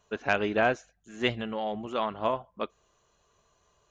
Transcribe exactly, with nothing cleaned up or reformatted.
تغییر است، ذهن نوآموز آنها و